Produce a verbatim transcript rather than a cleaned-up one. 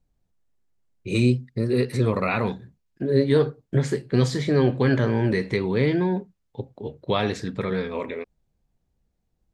Y es, es lo raro. Eh, Yo no sé, no sé si no encuentran un D T bueno o, o cuál es el problema. Porque